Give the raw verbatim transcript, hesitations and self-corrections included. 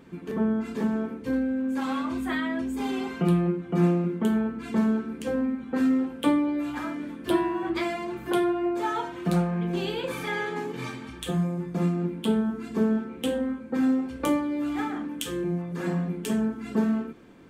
สองสามสี่